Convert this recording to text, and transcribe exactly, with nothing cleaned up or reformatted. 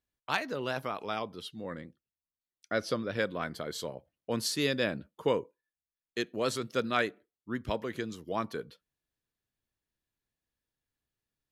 I had to laugh out loud this morning at some of the headlines I saw. On C N N, quote, "It wasn't the night Republicans wanted."